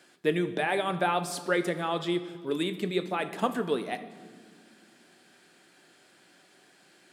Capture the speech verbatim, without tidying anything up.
The new bag-on-valve spray technology, Relieve can be applied comfortably at